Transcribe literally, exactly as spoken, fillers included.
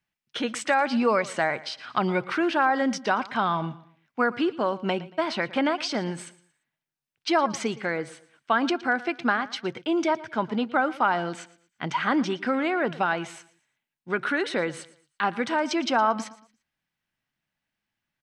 Kickstart your search on recruit ireland dot com, where people make better connections. Job seekers, find your perfect match with in-depth company profiles and handy career advice. Recruiters, advertise your jobs